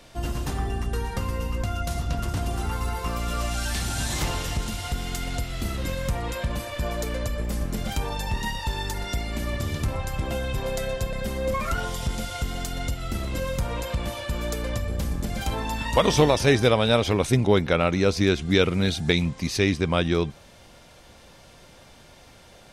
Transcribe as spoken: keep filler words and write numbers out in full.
Bueno, son las seis de la mañana, son las cinco en Canarias y es viernes veintiséis de mayo